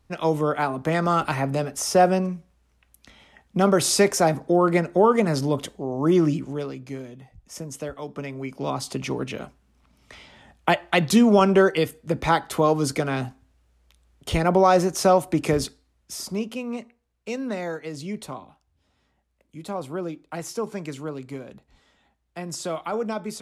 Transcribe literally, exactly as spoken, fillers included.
over Alabama. I have them at seven. Number six, I have Oregon. Oregon has looked really, really good since their opening week loss to Georgia. I, I do wonder if the Pac twelve is going to cannibalize itself, because sneaking in there is Utah. Utah is really, I still think is really good. And so I would not be surprised